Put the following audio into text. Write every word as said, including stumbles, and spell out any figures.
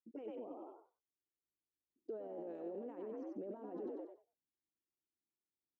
被迫。对对，我们俩因为没有办法，就是